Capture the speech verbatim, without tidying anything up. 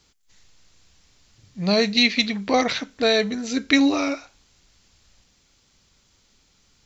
найди фильм бархатная бензопила